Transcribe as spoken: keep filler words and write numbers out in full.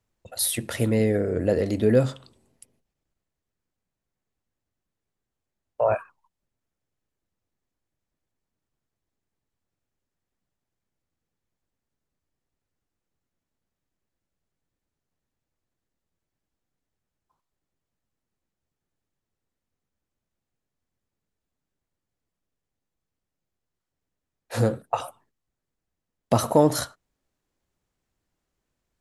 Supprimer euh, la- les deux leurs. Ouais. Par par contre,